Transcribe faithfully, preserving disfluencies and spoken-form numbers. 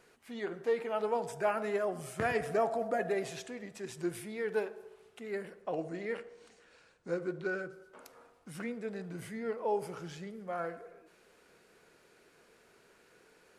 Vier, een teken aan de wand. Daniël vijf. Welkom bij deze studie. Het is de vierde keer alweer. We hebben de vrienden in de vuuroven gezien, waar